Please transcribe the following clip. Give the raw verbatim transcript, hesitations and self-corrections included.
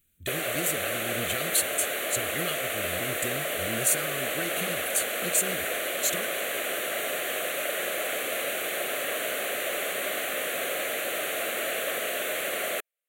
Don't visit other leading job sites. So if you're not looking on LinkedIn, you'll miss out on great candidates. Like Sandra. Start.